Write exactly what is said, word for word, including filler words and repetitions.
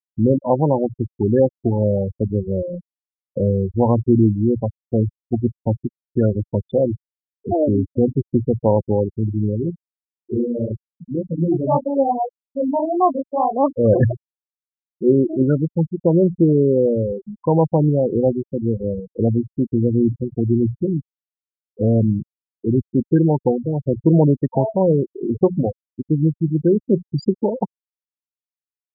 même avant la rentrée scolaire pour, euh, c'est-à-dire, euh, euh, voir un peu les lieux parce qu'il y a beaucoup de trafic qui est responsable. Et c'est c'est un peu spécial par rapport à l'école numérique. Et, euh, moi, quand même, j'avais ouais. Et, et j'avais senti quand même que, euh, quand ma famille, elle avait, c'est-à-dire, euh, elle avait su que j'avais eu pour de médecine, euh, elle était tellement contente, enfin, tout le monde était content, et, et sauf moi. Et que je me suis dit, bah, écoute, tu sais quoi?